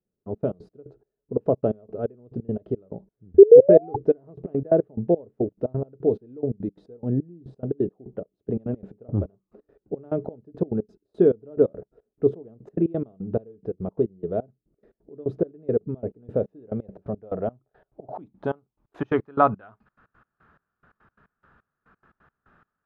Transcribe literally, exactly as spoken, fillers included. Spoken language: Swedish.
av fönstret. Och då fattade jag att ah, det är nog inte mina killar då. Mm. Och Fred Luther, han sprang därifrån barfota. Han hade på sig långbyxor och en lysande vit skjorta. Springer ner för trapporna. Mm. Och när han kom till tornets södra dörr, då såg han tre man bära ut ett maskingevär. Och de ställde ner på marken ungefär fyra meter från dörren. Och skytten försökte ladda.